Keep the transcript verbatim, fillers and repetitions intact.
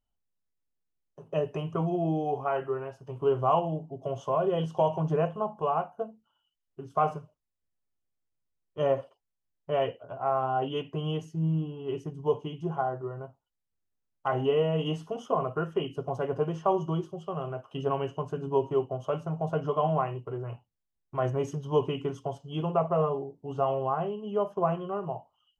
É, tem pelo hardware, né? Você tem que levar o, o console, aí eles colocam direto na placa, eles fazem. É, é, aí tem esse, esse desbloqueio de hardware, né? Aí é, esse funciona, perfeito. Você consegue até deixar os dois funcionando, né? Porque geralmente quando você desbloqueia o console, você não consegue jogar online, por exemplo. Mas nesse desbloqueio que eles conseguiram, dá para usar online e offline normal.